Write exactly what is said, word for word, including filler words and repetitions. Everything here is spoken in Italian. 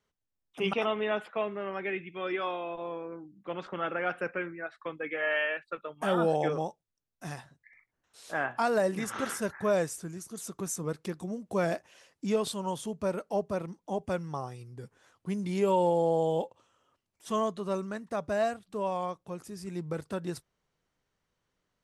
Finché non mi nascondono, magari tipo io conosco una ragazza e poi mi nasconde che è stato un È maschio. uomo. Eh. Eh, Allora, il discorso è questo, il discorso è questo perché comunque io sono super open, open mind, quindi io sono totalmente aperto a qualsiasi libertà di espressione